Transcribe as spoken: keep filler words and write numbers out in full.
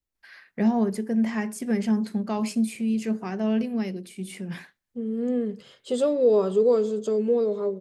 然后我就跟他基本上从高新区一直滑到了另外一个区去了。嗯，其实我如果是周末的话，